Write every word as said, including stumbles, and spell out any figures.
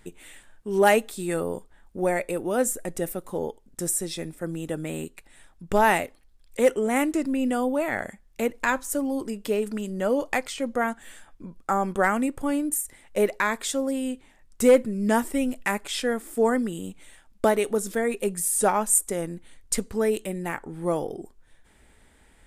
like you, where it was a difficult decision for me to make, but it landed me nowhere. It absolutely gave me no extra brown, um, brownie points. It actually did nothing extra for me, but it was very exhausting to play in that role.